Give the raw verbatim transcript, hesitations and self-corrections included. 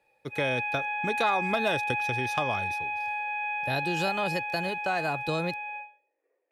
Okei, että mikä on menestyksesi salaisuus? Täytyy sanoa, että nyt taitaa toimia